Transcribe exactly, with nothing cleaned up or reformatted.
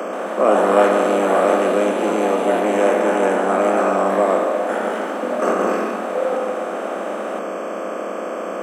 وأزواجه وأهل بيته وذرياته أجمعين. أما بعد